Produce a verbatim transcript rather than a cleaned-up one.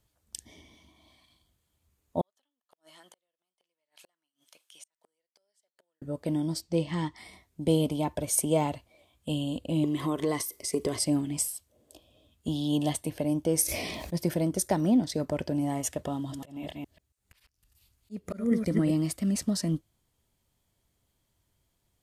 Otro, como dije anteriormente, liberar la mente, que sacudir todo ese polvo que no nos deja ver y apreciar eh, eh, mejor las situaciones y las diferentes, los diferentes caminos y oportunidades que podamos tener. Y por último, y en este mismo sentido,